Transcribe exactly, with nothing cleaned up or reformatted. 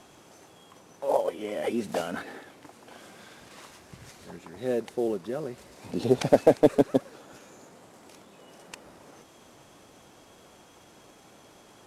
Oh yeah, he's done. There's your head full of jelly. Yeah.